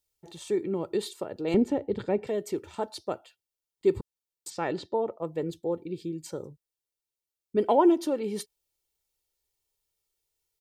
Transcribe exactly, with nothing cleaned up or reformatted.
sø nordøst for Atlanta et rekreativt hotspot. Det er på sejlsport og vandsport i det hele taget. Men overnaturlige historier